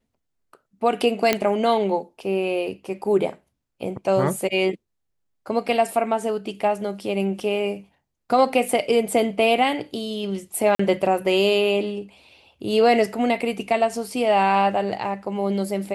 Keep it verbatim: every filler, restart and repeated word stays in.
porque encuentra un hongo que, que cura. Ajá. Entonces, como que las farmacéuticas no quieren que, como que se, eh, se enteran y se van detrás de él. Y bueno, es como una crítica a la sociedad, a, la- a cómo nos